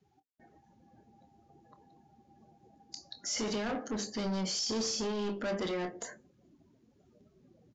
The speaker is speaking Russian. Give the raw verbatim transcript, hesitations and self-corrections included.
сериал пустыня все серии подряд